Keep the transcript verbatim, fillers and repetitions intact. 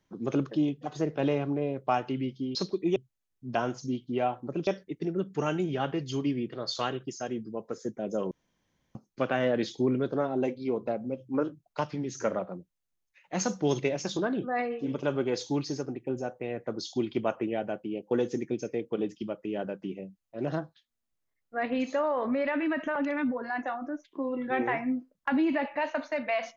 मतलब कि काफी सारी पहले हमने पार्टी भी की, सब कुछ, डांस भी किया, मतलब यार इतनी मतलब पुरानी यादें जुड़ी हुई थी ना, सारी की सारी वापस से ताजा हो। पता है यार स्कूल में तो ना अलग ही होता है, मैं मतलब काफी मिस कर रहा था मैं। ऐसा बोलते हैं, ऐसा सुना नहीं कि भाई मतलब स्कूल से जब निकल जाते हैं तब स्कूल की बातें याद आती है, कॉलेज से निकल जाते हैं कॉलेज की बातें याद आती है है ना? वही तो, मेरा भी मतलब अगर मैं बोलना चाहूँ तो स्कूल का हम्म। टाइम अभी तक का सबसे बेस्ट